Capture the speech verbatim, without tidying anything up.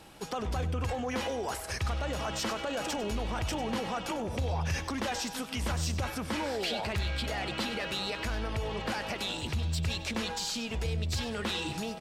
歌るタイトル思いを追わす片や八片や蝶の葉蝶の葉同胞繰り出し突き差し出すフロー光きらりきらびやかな物語導く道しるべ道のり